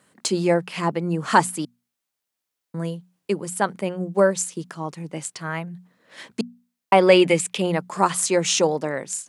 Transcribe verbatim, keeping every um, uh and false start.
To your cabin, you hussy. It was something worse he called her this time. I lay this cane across your shoulders.